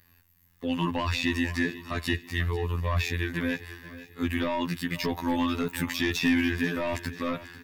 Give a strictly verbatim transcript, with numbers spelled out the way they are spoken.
onur bahşedildi, hak ettiği bir onur bahşedildi ve ödülü aldı ki birçok romanı da Türkçe'ye çevrildi. Rahatlıkla